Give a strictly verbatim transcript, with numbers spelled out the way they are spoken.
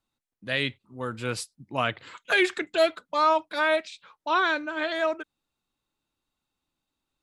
they were just like, these Kentucky Wildcats, why in the hell did